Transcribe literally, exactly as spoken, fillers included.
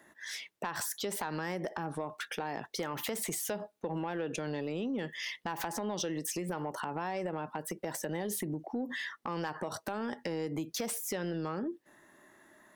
parce que ça m'aide à voir plus clair. Puis en fait, c'est ça pour moi le journaling. La façon dont je l'utilise dans mon travail, dans ma pratique personnelle, c'est beaucoup en apportant euh, des questionnements